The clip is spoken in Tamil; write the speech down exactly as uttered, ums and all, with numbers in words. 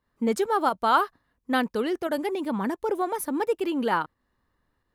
நிஜமாவாப்பா? நான் தொழில் தொடங்க நீங்க மனப்பூர்வமா சம்மதிக்கிறீங்களா?